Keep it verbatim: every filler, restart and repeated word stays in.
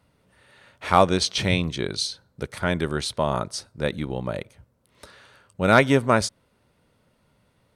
how this changes the kind of response that you will make. When I give my